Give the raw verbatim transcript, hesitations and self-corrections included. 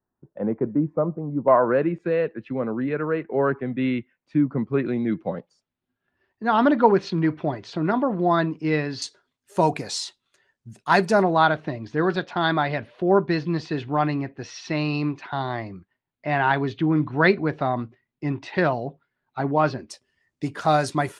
And it could be something you've already said that you want to reiterate, or it can be two completely new points. No, I'm going to go with some new points. So number one is focus. I've done a lot of things. There was a time I had four businesses running at the same time, and I was doing great with them until I wasn't, because my